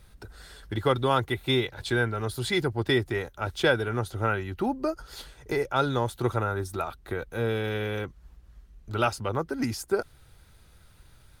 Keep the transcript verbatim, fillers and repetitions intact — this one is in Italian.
Vi ricordo anche che accedendo al nostro sito potete accedere al nostro canale YouTube e al nostro canale Slack. Eh, the last but not the least,